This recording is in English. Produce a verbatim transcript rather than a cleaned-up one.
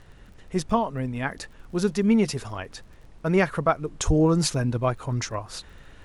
His partner in the act was of diminutive height, and the acrobat looked tall and slender by contrast.